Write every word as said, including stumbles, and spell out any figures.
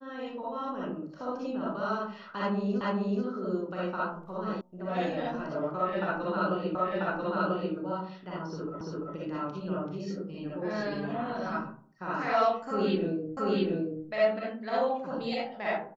ใช่เพราะว่าเหมือนเท่าที่แบบว่าอันนี้อันนี้ก็คือไปฟังเขามาด้วยนะคะแต่ว่าก็ไม่ได้ฟังก็ฟังโรลินก็ไม่ได้ฟังก็ฟังโรลินรู้ว่าดาวศุกร์ศุกร์เป็นดาวที่ร้อนที่สุดในระบบสุริยะค่ะค่ะค่ะแล้วคืคืออคือเป็นเป็นแล้วคุณมีแบบ